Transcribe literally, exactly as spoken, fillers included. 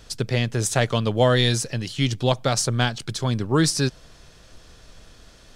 The Panthers take on the Warriors and the huge blockbuster match between the Roosters